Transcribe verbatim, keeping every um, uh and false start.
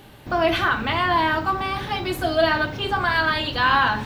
เตยถามแม่แล้วก็แม่ให้ไปซื้อแล้วแล้วพี่จะมาอะไรอีกอ่ะ